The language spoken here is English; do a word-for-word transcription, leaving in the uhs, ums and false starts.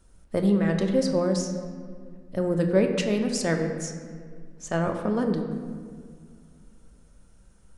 Then he mounted his horse, and with a great train of servants set out for London.